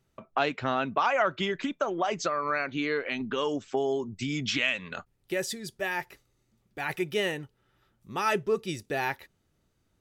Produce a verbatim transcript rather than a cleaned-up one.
icon, buy our gear, keep the lights on around here, and go full D-Gen. Guess who's back? Back again. MyBookie's back.